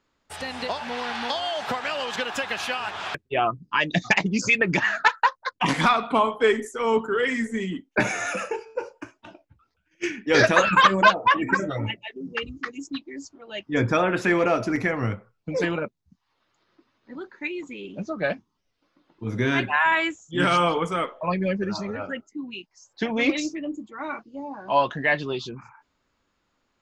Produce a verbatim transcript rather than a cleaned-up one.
Extend it oh, more and more. Oh, Carmelo is going to take a shot. Yeah, I have you seen the guy? I got pumping so crazy. Yo, tell her to say what up to the camera. Like, I've been waiting for these sneakers for like. Yo, tell her to say what up to the camera. Say what up. They look crazy. That's okay. What's good? Hi guys. Yo, what's up? How long have you been waiting for these sneakers? Like two weeks. Two I've weeks? Been waiting for them to drop. Yeah. Oh, congratulations.